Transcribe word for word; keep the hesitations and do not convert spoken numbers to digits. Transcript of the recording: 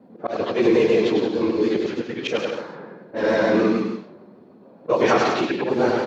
try not to alienate all of them with a picture. Um, but we have to keep it on that.